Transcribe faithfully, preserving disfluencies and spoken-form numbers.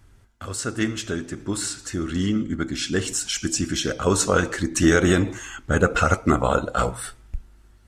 Außerdem stellte Buss Theorien über geschlechtsspezifische Auswahlkriterien bei der Partnerwahl auf.